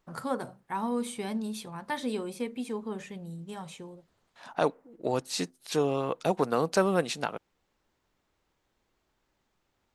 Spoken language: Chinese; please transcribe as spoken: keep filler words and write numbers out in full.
课的，然后选你喜欢，但是有一些必修课是你一定要修的。哎，我记着，哎，我能再问问你是哪个